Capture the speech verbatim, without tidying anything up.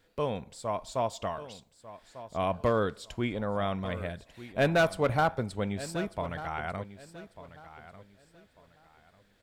Boom, saw saw stars. Boom, saw, saw stars. Uh, birds saw, tweeting saw, around my birds, head. And that's what happens when you sleep on a guy. I don't.